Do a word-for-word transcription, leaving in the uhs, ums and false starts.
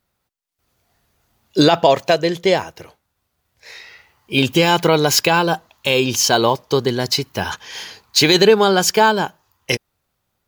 La porta del teatro. Il teatro alla Scala è il salotto della città. Ci vedremo alla Scala